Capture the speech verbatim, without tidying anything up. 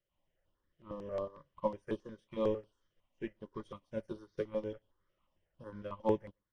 uh, conversation skills, so you can put some sense of the signal there, and uh, holding